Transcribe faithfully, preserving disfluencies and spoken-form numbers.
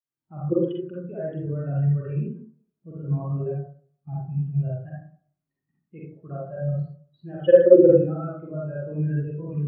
आपको चित्रों की आईडी दोबारा डालनी पड़ेगी, वो तो नॉर्मल है, मार्किंग में जाता है, एक उड़ाता है बस। स्नैपचैट पर कर देना आपके पास है तो मेरे देखो